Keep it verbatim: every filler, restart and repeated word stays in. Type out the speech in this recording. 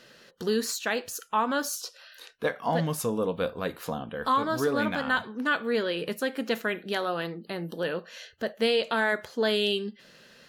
blue stripes almost. They're almost a little bit like flounder. Almost but really a little not. bit, not not really. It's like a different yellow and, and blue. But they are playing